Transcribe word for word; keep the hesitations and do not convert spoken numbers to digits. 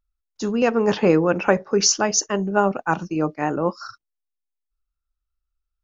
Dwi a fy nghrυw yn rhoi pwyslais enfawr ar ddiogelwch.